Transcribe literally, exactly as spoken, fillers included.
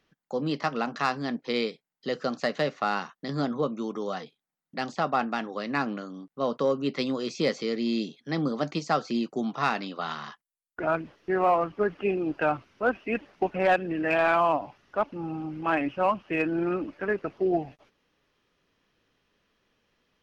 ก็มีทั้งหลังคาเรือนเพและเครื่องใช้ไฟฟ้าในเรือนร่วมอยู่ด้วยดังชาวบ้านบ้านห้วยนางหนึ่งเว้าต่อวิทยุเอเชียเสรีในมื้อวันที่ยี่สิบสี่กุมภาพันธ์นี้ว่าการที่ว่าตัวจริงก็ว่าสิบกว่าแผ่นนี่แล้วกับไม้สองเส้นก็เลยตะปู